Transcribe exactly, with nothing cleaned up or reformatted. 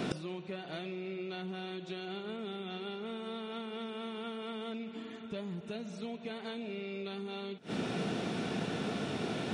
كأنها جان تهتز كأنها